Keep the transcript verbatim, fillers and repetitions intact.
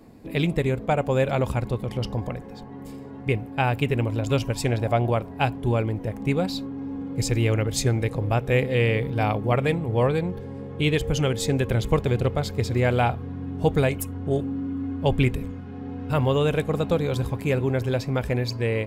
el interior para poder alojar todos los componentes. Bien, aquí tenemos las dos versiones de Vanguard actualmente activas, que sería una versión de combate, eh, la Warden, Warden, y después una versión de transporte de tropas, que sería la Hoplite u Hoplite. A modo de recordatorio os dejo aquí algunas de las imágenes de